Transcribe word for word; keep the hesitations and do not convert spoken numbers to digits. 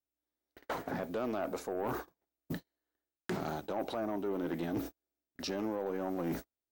I have done that before. I don't plan on doing it again. Generally only